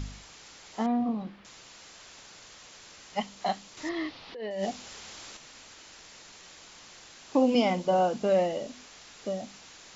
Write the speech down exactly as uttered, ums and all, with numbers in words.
哦，对，负面的，对对。